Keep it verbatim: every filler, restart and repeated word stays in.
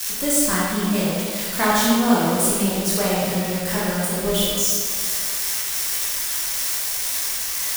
This time he hid, crouching low as he made his way under the cover of the bushes.